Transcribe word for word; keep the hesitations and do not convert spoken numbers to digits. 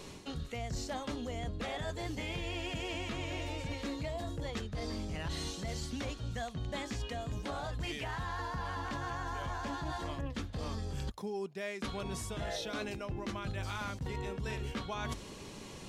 There's somewhere better than this, girl, baby. And I, let's make the best of what we got. Uh, uh, cool days when the sun's shining, no reminder I'm getting lit. Watch.